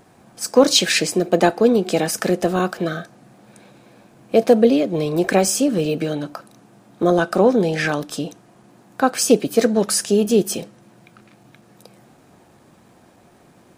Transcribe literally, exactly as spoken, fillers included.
скорчившись на подоконнике раскрытого окна. Это бледный, некрасивый ребенок, малокровный и жалкий, как все петербургские дети.